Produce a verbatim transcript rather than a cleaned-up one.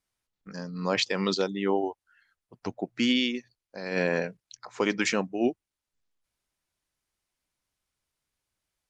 né. Nós temos ali o o tucupi, eh, a folha do jambu.